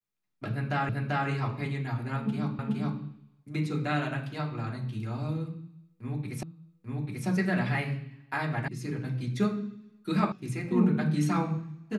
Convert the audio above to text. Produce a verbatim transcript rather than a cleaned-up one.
Bản thân tao thân tao đi học hay như nào thì tao đăng ký học đăng ký học bên trường ta là đăng ký học là đăng ký ở một cái một cái sắp xếp rất là hay. Ai mà đăng ký sẽ được đăng ký trước, cứ học thì sẽ luôn được đăng ký sau.